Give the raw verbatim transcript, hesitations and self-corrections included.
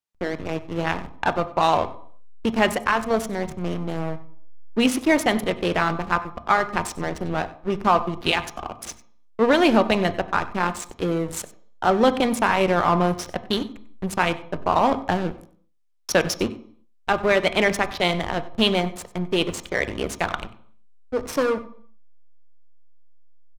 the idea of a fault, because as listeners may know, we secure sensitive data on behalf of our customers in what we call V G S vaults. We're really hoping that the podcast is a look inside, or almost a peek inside the vault of, so to speak, of where the intersection of payments and data security is going. So